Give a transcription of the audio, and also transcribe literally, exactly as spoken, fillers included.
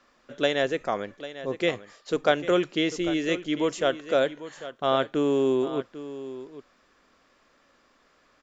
line as a comment. Okay, so control K C is a keyboard shortcut uh, to